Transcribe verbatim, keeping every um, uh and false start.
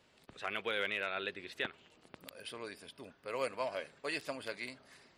O sea, no puede venir al Atleti Cristiano. No, eso lo dices tú. Pero bueno, vamos a ver. Hoy estamos aquí